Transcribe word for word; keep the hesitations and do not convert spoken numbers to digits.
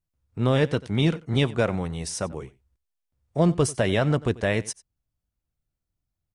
Но этот мир не в гармонии с собой. Он постоянно пытается